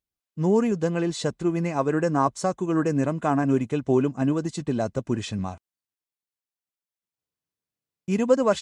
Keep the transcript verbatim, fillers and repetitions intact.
നൂറ് യുദ്ധങ്ങളിൽ ശത്രുവിനെ അവരുടെ നാപ്സാക്കുകളുടെ നിറം കാണാൻ ഒരിക്കൽ പോലും അനുവദിച്ചിട്ടില്ലാത്ത പുരുഷന്മാർ. ഇരുപത് വർഷം